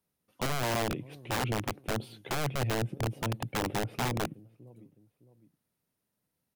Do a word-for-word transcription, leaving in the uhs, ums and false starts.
All the explosion victims currently housed inside the building's lobby.